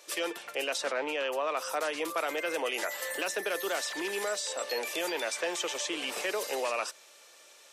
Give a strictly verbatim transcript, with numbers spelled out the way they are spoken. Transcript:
en la serranía de Guadalajara y en Parameras de Molina. Las temperaturas mínimas, atención, en ascenso, eso sí, ligero en Guadalajara.